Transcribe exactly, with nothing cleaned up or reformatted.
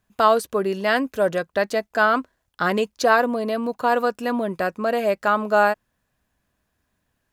पावस पडिल्ल्यान प्रॉजेक्टाचें काम आनीक चार म्हयने मुखार वतलें म्हणटात मरे हे कामगार.